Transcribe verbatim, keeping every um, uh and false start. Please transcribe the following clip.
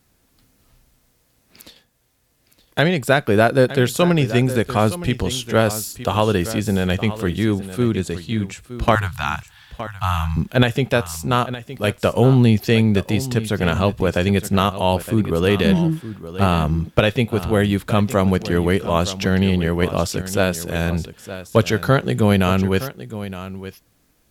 I mean, exactly that. that I mean, there's exactly so many that, things that, that cause so people stress people the holiday stress season, and I think for you, food is a huge part of that. Um, and I think that's um, not think like that's the only not, thing like that these tips are going to help with. I think it's not all food related. Mm-hmm. Um, but I think with where you've come from with your weight loss journey and your weight loss success and what you're currently going on with